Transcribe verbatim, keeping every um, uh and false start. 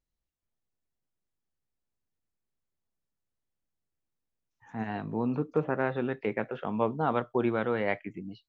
হ্যাঁ, বন্ধুত্ব ছাড়া আসলে টেকা তো সম্ভব না, আবার পরিবারও একই জিনিস।